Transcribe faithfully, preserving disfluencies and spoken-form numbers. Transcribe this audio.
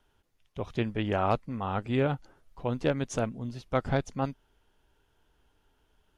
Doch den bejahrten Magier konnte er mit seinem Unsichtbarkeitsmantel